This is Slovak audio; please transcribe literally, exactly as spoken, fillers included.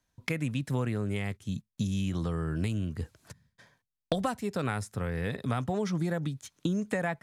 kedy vytvoril nejaký e-learning. Oba tieto nástroje vám pomôžu vyrobiť interaktívne